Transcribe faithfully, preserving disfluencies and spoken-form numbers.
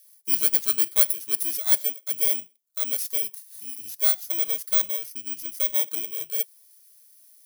He's looking for big punches, which is, I think, again, a mistake. He, he's got some of those combos. He leaves himself open a little bit.